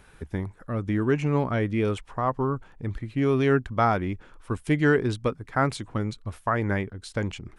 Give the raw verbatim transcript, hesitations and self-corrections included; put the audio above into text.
I think, are the original ideas proper and peculiar to body, for figure is but the consequence of finite extension.